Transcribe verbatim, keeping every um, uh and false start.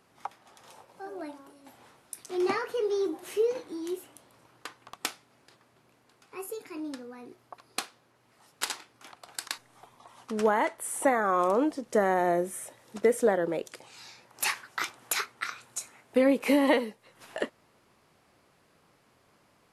Oh, like this. And now it can be too easy. I think I need one. What sound does this letter make? Very good.